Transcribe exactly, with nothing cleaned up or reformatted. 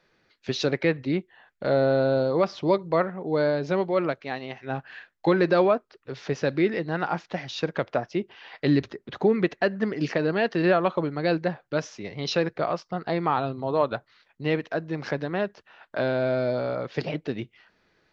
في الشركات دي. أه بس واكبر، وزي ما بقول لك يعني احنا كل دوت في سبيل ان انا افتح الشركه بتاعتي اللي بت- بتكون بتقدم الخدمات اللي ليها علاقه بالمجال ده. بس يعني هي شركه اصلا قايمه على الموضوع ده، ان هي بتقدم خدمات أه في الحته دي.